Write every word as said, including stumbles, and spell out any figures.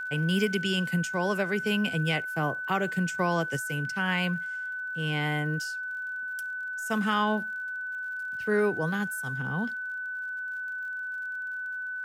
I needed to be in control of everything and yet felt out of control at the same time. And somehow through, well, not somehow,